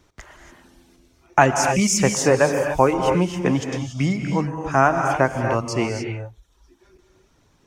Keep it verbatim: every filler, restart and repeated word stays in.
Als Bisexueller freue ich mich, wenn ich die Bi- und Pan-Flaggen dort sehe.